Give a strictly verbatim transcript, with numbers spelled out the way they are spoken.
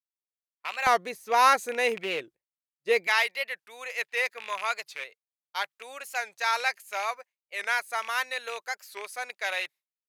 हमरा विश्वास नहि भेल जे गाइडेड टूर एतेक महग छै आ टूर संचालक सब एना सामान्य लोकक शोषण करथि।